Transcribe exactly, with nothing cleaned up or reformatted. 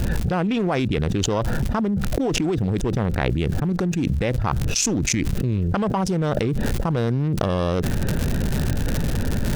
那另外一点呢，就是说他们过去为什么会做这样的改变？他们根据 data 数据，嗯，他们发现呢，哎，他们呃。